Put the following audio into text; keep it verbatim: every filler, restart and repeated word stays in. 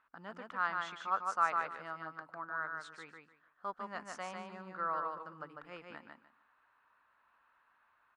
Another time she caught sight of him at the corner of the street, helping that same young girl with the muddy pavement.